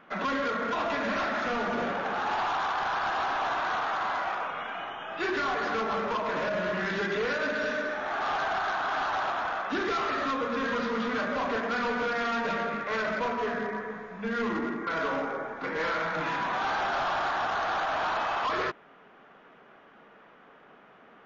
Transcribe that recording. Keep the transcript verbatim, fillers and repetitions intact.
Break your fucking head, so you guys know what fucking heavy music is. You guys know the difference between a fucking metal band and a fucking new metal band.